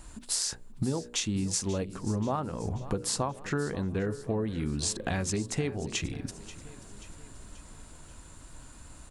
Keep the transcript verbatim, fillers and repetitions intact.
milk cheese like Romano, but softer and therefore used as a table cheese.